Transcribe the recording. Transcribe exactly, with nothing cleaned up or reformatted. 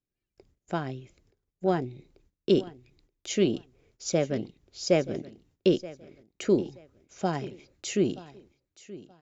five, one, eight, three, seven, seven, eight, two, five, three.